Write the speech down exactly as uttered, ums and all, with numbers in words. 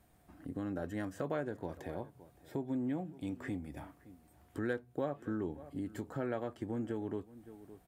이거는 나중에 한번 써봐야 될 것 같아요. 소분용 잉크입니다. 블랙과 블루 이 두 컬러가 기본적으로